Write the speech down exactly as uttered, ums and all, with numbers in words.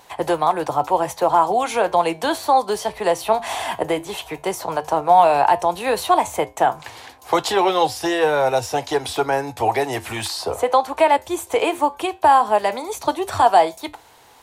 Demain, le drapeau restera rouge dans les deux sens de circulation. Des difficultés sont notamment attendues sur l'A sept. Faut-il renoncer à la cinquième semaine pour gagner plus ? C'est en tout cas la piste évoquée par la ministre du Travail qui